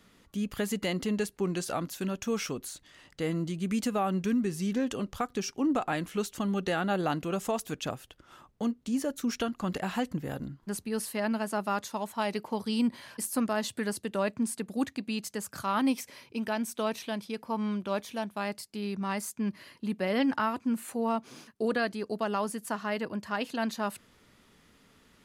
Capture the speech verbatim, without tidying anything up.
Die Präsidentin des Bundesamts für Naturschutz. Denn die Gebiete waren dünn besiedelt und praktisch unbeeinflusst von moderner Land- oder Forstwirtschaft. Und dieser Zustand konnte erhalten werden. Das Biosphärenreservat Schorfheide-Chorin ist zum Beispiel das bedeutendste Brutgebiet des Kranichs in ganz Deutschland. Hier kommen deutschlandweit die meisten Libellenarten vor. Oder die Oberlausitzer Heide- und Teichlandschaft.